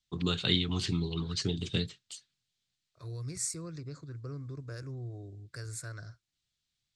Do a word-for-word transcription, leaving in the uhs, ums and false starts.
والله في اي موسم من المواسم اللي فاتت. هو ميسي هو اللي بياخد البالون دور بقاله كذا سنة.